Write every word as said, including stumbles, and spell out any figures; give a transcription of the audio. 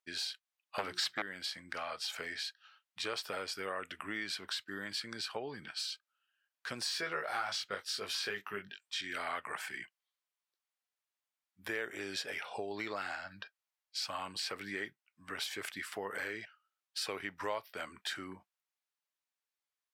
of experiencing God's face, just as there are degrees of experiencing His holiness. Consider aspects of sacred geography. There is a holy land, Psalm seventy-eight, verse fifty-four a. So He brought them to